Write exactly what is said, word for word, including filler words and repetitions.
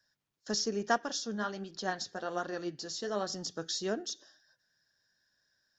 Facilitar personal i mitjans per a la realització de les inspeccions.